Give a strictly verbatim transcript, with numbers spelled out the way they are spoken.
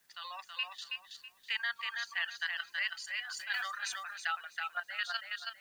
tenen una certa tendència a no respectar la privadesa